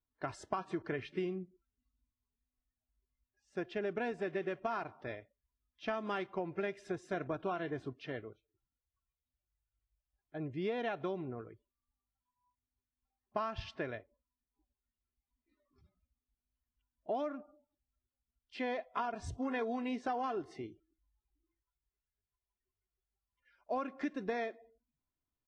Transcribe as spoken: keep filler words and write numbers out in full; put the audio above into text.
ca spațiu creștin, să celebreze de departe cea mai complexă sărbătoare de sub ceruri. Învierea Domnului, Paștele, orice ar spune unii sau alții, oricât de